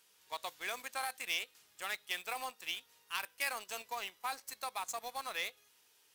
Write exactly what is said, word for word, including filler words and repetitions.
गत विलंबित राति रे जड़े केंद्रमंत्री आर के रंजन को इम्फाल स्थित बासभवन में